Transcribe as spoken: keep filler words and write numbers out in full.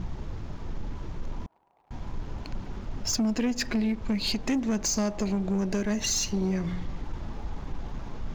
смотреть клипы хиты двадцатого года россия